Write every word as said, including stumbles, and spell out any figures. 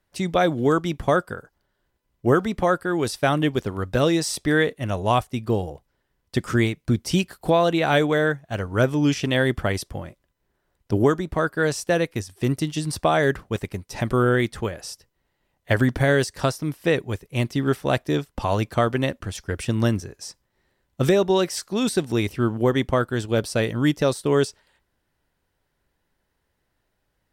to you by Warby Parker. Warby Parker was founded with a rebellious spirit and a lofty goal: to create boutique-quality eyewear at a revolutionary price point. The Warby Parker aesthetic is vintage-inspired with a contemporary twist. Every pair is custom fit with anti-reflective polycarbonate prescription lenses. Available exclusively through Warby Parker's website and retail stores.